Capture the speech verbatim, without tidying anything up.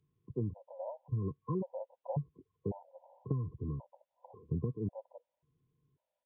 En dat is